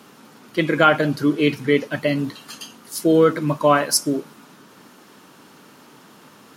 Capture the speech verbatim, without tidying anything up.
Kindergarten through eighth grade attend Fort McCoy School.